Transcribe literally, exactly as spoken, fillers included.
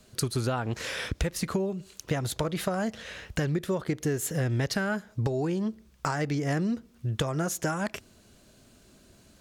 zu, zu sagen. PepsiCo, wir haben Spotify, dann Mittwoch gibt es äh, Meta, Boeing, I B M, Donnerstag